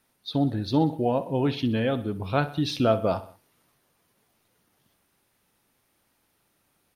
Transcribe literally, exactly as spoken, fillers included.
sont des Hongrois originaires de Bratislava.